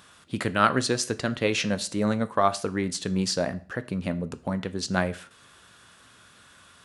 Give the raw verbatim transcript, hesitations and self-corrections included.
He could not resist the temptation of stealing across the reeds to Misa and pricking him with the point of his knife.